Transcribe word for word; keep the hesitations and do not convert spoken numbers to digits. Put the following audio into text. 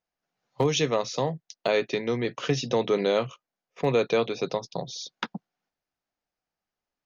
Roger Vincent a été nommé président d'honneur, fondateur de cette instance.